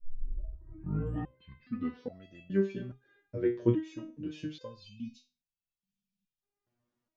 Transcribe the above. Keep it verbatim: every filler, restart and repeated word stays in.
de former des biofilms avec production de substances vivifiantes.